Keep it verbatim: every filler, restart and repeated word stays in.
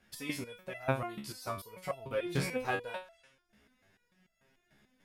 season, they have run into some sort of trouble, but it's just they've had that